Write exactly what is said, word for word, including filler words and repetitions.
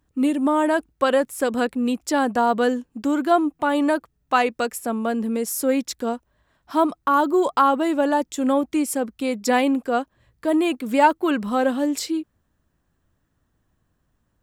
निर्माणक परतसभक नीचाँ दाबल दुर्गम पानिक पाइपक सम्बन्धमे सोचि कऽ हम आगू आबयवला चुनौतीसभकेँ जानि कऽ कनेक व्याकुल भऽ रहल छी।